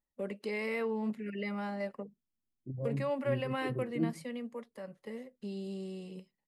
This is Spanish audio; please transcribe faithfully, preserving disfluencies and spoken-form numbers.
¿Por qué hubo un problema de, co- ¿por qué hubo un problema de coordinación importante? Y